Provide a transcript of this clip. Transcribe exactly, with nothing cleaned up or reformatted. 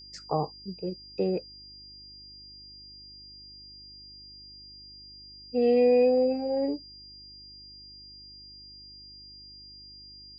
ですか。入れて。へえ。